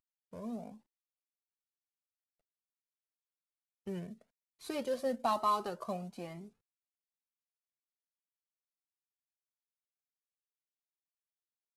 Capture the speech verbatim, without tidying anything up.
哦，嗯，所以就是包包的空间。